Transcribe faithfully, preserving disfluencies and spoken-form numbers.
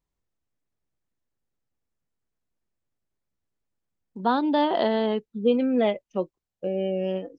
Ben de e, kuzenimle çok e,